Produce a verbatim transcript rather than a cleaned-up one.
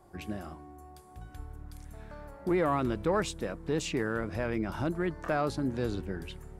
now. We are on the doorstep this year of having one hundred thousand visitors.